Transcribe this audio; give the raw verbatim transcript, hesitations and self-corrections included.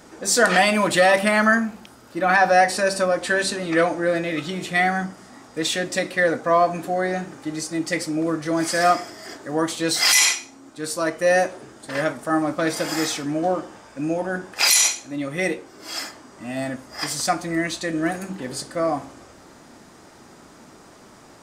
This is our manual jackhammer. If you don't have access to electricity and you don't really need a huge hammer, this should take care of the problem for you. If you just need to take some mortar joints out, it works just just like that. So you have it firmly placed up against your mortar, the mortar, and then you'll hit it. And if this is something you're interested in renting, give us a call.